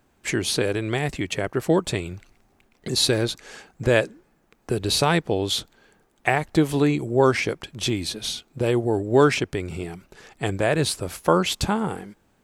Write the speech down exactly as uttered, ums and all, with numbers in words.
Scripture said in Matthew chapter fourteen, it says that the disciples actively worshiped Jesus. They were worshiping him. And that is the first time